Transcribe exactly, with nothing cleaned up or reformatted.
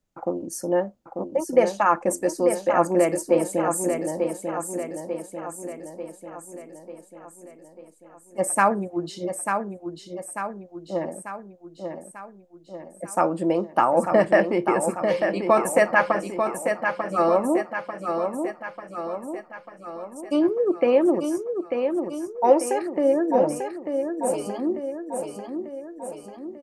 com isso, né? Não tem que deixar que as pessoas, as mulheres pensem assim, né? É saúde, é saúde, é saúde, é saúde, é saúde, é saúde mental. E quando você tá fazendo, quando você tá fazendo, você tá fazendo, você tá fazendo, você tá fazendo. Sim, temos, sim, temos, com certeza, com certeza, sim, sim.